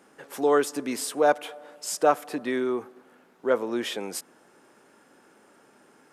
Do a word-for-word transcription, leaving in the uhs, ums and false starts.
Floors to be swept, stuff to do, revolutions.